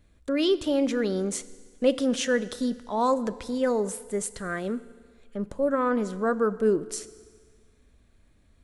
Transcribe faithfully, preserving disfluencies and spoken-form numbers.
three tangerines, making sure to keep all the peels this time, and put on his rubber boots.